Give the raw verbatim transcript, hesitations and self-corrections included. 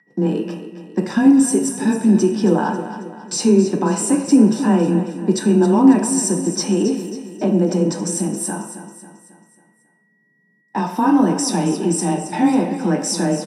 The cone sits perpendicular to the bisecting plane between the long axis of the teeth and the dental sensor. Our final X-ray is a periapical X-ray,